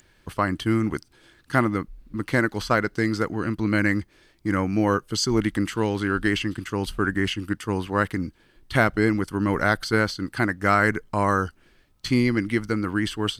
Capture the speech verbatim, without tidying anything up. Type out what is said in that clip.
We're fine-tuned with kind of the mechanical side of things that we're implementing, you know, more facility controls, irrigation controls, fertigation controls, where I can tap in with remote access and kind of guide our team and give them the resources